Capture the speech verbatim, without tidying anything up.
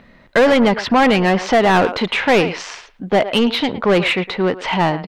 Early next morning I set out to trace the ancient glacier to its head.